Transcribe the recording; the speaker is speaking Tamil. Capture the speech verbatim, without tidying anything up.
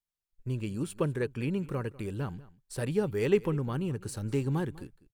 நீங்க யூஸ் பண்ற கிளீனிங் ப்ராடக்ட் எல்லாம் சரியா வேலை பண்ணுமான்னு எனக்கு சந்தேகமா இருக்கு.